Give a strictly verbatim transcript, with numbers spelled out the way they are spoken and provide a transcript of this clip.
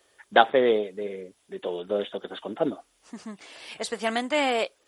da fe de, de, de todo, de todo esto que estás contando. Especialmente